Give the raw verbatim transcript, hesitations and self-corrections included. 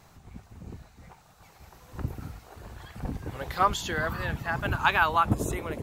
When it comes to everything that's happened, I got a lot to see when it